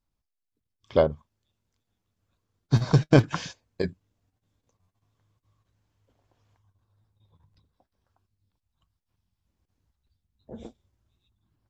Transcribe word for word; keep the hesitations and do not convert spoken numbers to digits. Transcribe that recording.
claro. Eh,